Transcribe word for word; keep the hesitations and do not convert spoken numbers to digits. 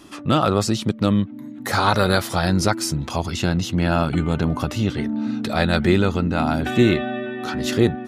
Ne? Also was ich mit einem Kader der Freien Sachsen brauche ich ja nicht mehr über Demokratie reden. Mit einer Wählerin der AfD kann ich reden.